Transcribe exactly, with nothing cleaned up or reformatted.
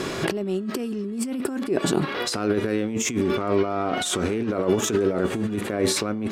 Clemente il Misericordioso. Salve cari amici, vi parla Sohail dalla Voce della Repubblica Islamica